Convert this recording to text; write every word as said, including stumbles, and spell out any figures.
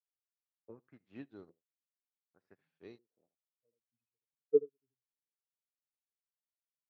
Um pedido a ser feito?